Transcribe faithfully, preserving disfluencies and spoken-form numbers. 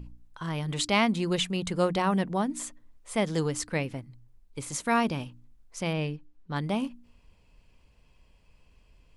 "I understand you wish me to go down at once," said Louis Craven. "This is Friday. Say Monday?"